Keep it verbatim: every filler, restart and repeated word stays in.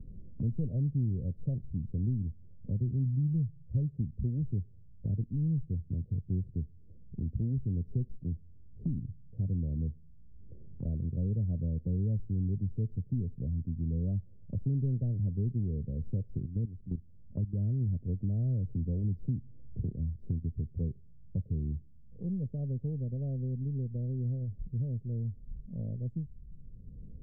Men selv omgivet af tonsvis af mel, er det en lille, halvfyldt pose, der er det eneste, man kan dufte. En pose med teksten, helt kardemomme. Erling Grete har været bager siden nitten seksogfirs, hvor han gik i lære, og siden dengang har vækkeuret været sat til umenneskeligt, og hjernen har brugt meget af sin vågne tid på at tænke på brød og kage. Inden jeg startede i Koba, der var jeg ved et lille bageri i Haderslev, og der synes